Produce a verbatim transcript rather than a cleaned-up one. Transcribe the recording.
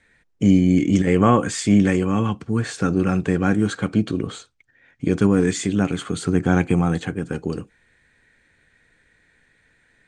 Y, y la llevaba, sí, la llevaba puesta durante varios capítulos. Yo te voy a decir la respuesta de cara quemada de chaqueta de cuero.